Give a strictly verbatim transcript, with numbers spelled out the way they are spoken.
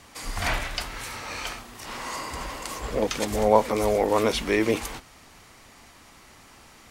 A little more up and then we'll run this baby.